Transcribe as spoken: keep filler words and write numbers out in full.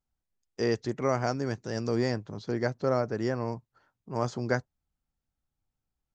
eh, estoy trabajando y me está yendo bien. Entonces el gasto de la batería no, no va a ser un gasto